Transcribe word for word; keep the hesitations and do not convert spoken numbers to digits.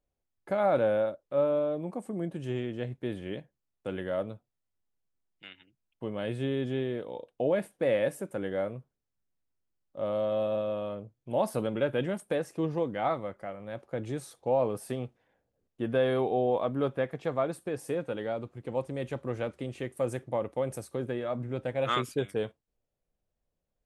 Cara, ah, nunca fui muito de, de R P G, tá ligado? Uhum. Fui mais de, de ou ou F P S, tá ligado? Ah, nossa, eu lembrei até de um F P S que eu jogava, cara, na época de escola, assim. E daí o- a biblioteca tinha vários P C, tá ligado? Porque volta e meia tinha projeto que a gente tinha que fazer com PowerPoint, essas coisas, daí a biblioteca era cheia Ah, de sim. P C.